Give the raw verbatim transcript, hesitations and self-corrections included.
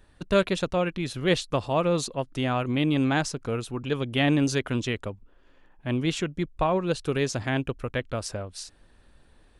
The Turkish authorities wished the horrors of the Armenian massacres would live again in Zikr and Jacob, and we should be powerless to raise a hand to protect ourselves.